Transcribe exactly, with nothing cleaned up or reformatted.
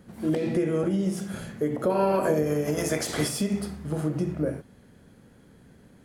les terrorisent et quand euh, ils explicitent, vous vous dites mais